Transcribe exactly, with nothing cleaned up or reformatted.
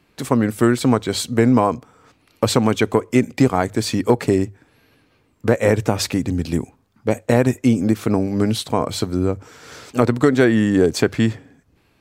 fra mine følelser måtte jeg vende mig om, og så måtte jeg gå ind direkte og sige, okay, hvad er det, der er sket i mit liv? Hvad er det egentlig for nogle mønstre og så videre? Og det begyndte jeg i uh, terapi